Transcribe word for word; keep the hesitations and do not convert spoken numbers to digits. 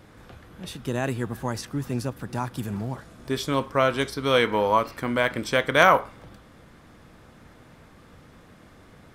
I should get out of here before I screw things up for Doc even more. Additional projects available. I'll have to come back and check it out.